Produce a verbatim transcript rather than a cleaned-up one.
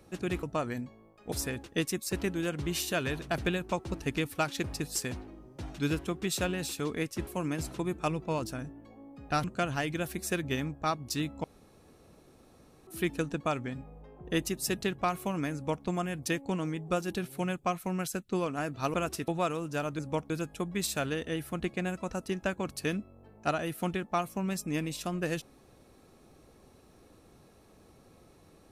তৈরি পাবেন। চিপসেট এই চিপসেটটি দুই হাজার বিশ সালের অ্যাপেলের পক্ষ থেকে ফ্ল্যাগশিপ চিপসেট। দুই হাজার চব্বিশ সালে এসেও এই চিপ পারফরম্যান্স খুবই ভালো পাওয়া যায়। টানকার হাই গ্রাফিক্সের গেম পাবজি ফ্রি খেলতে পারবেন। এই চিপসেটের পারফরম্যান্স বর্তমানের যে কোনো মিড বাজেটের ফোনের পারফরম্যান্সের তুলনায় ভালো আছে। ওভারঅল যারা দুই হাজার চব্বিশ সালে এই ফোনটি কেনার কথা চিন্তা করছেন তারা এই ফোনটির পারফরম্যান্স নিয়ে নিঃসন্দেহে